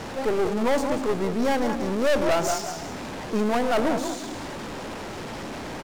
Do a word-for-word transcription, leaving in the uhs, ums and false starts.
que los gnósticos vivían en tinieblas y no en la luz.